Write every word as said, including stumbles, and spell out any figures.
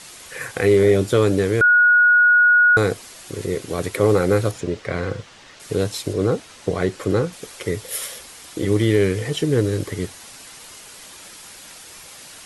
아니, 왜 여쭤봤냐면, 아, 이제 뭐 아직 결혼 안 하셨으니까, 여자친구나, 뭐 와이프나, 이렇게 요리를 해주면은 되게